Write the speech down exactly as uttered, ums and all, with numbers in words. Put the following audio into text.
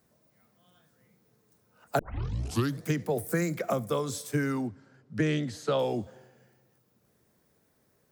I think people think of those two being so